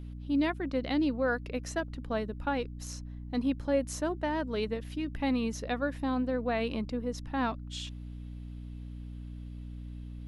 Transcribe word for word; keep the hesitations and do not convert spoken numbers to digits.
He never did any work except to play the pipes, and he played so badly that few pennies ever found their way into his pouch.